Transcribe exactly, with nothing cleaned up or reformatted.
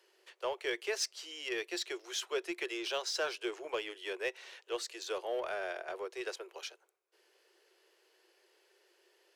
Donc, euh, qu'est-ce qui, euh, qu'est-ce que vous souhaitez que les gens sachent de vous, Mario Lyonnais, lorsqu'ils auront à, à voter la semaine prochaine?